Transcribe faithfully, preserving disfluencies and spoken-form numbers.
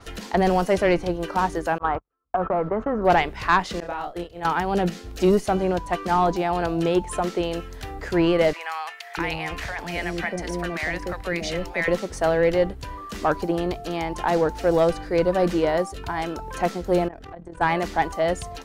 And then once I started taking classes, I'm like, okay, this is what I'm passionate about. You know, I want to do something with technology. I want to make something creative. You know, I am currently an apprentice for Meredith Corporation, Meredith Accelerated Marketing, and I work for Lowe's Creative Ideas. I'm technically an, a design apprentice.